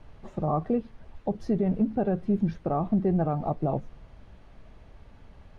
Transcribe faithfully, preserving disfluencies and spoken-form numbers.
Fraglich, ob sie den imperativen Sprachen den Rang ablaufen.